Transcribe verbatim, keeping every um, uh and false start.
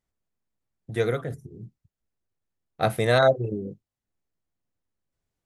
Yo creo que sí. Al final,